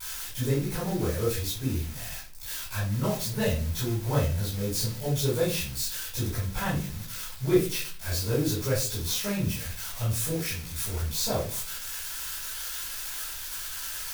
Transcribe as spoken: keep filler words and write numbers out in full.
do they become aware of his being there, and not then till Gwen has made some observations to the companion, which, as those addressed to the stranger, unfortunately for himself,